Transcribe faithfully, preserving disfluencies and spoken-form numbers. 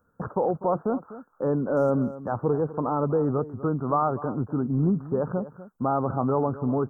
Even oppassen. En um, ja, voor de rest van A en B, wat de punten waren, kan ik natuurlijk niet zeggen. Maar we gaan wel langs de mooiste